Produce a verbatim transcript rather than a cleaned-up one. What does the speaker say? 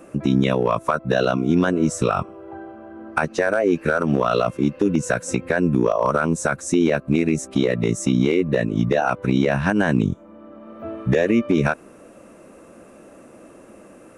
Intinya wafat dalam iman Islam. Acara ikrar mualaf itu disaksikan dua orang saksi yakni Rizkia Desiye dan Ida Apriya Hanani. Dari pihak